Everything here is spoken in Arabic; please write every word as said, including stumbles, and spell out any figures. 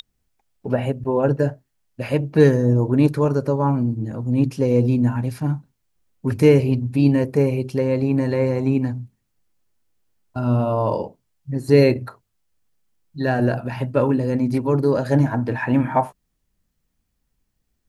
وبحب وردة. بحب أغنية وردة طبعا، أغنية ليالينا، عارفها؟ وتاهت بينا تاهت ليالينا ليالينا. آه. مزاج. لا لا، بحب أوي الأغاني دي برضو، أغاني عبد الحليم حافظ.